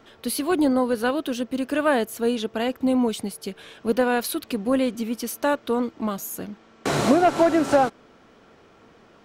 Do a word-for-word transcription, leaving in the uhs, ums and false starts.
то сегодня новый завод уже перекрывает свои же проектные мощности, выдавая в сутки более девятисот тонн массы. Мы находимся